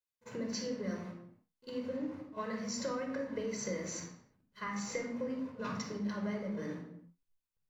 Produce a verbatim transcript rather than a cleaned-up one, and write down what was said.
material, even on a historical basis, has simply not been available.